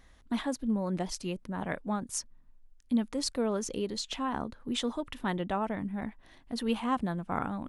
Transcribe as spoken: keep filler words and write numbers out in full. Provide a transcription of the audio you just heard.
My husband will investigate the matter at once. And if this girl is Ada's child, we shall hope to find a daughter in her, as we have none of our own.